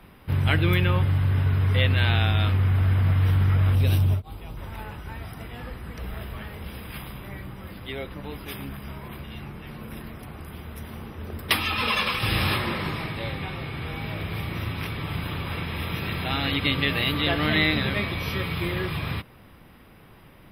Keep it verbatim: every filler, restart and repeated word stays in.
Arduino, and uh, gonna give it a couple of seconds. Uh, you can hear the engine running. Make it shift gears.